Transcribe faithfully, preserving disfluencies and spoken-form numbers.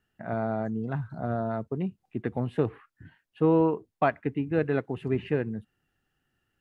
uh, ni lah uh, apa ni kita conserve. So part ketiga adalah conservation.